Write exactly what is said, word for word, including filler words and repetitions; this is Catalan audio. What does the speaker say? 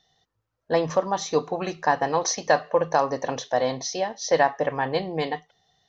La informació publicada en el citat portal de transparència serà permanentment actualitzada.